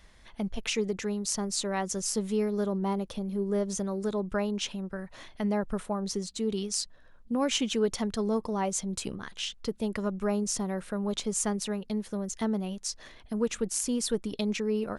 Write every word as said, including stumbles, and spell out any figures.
And picture the dream censor as a severe little mannequin who lives in a little brain chamber and there performs his duties. Nor should you attempt to localize him too much, to think of a brain center from which his censoring influence emanates, and which would cease with the injury or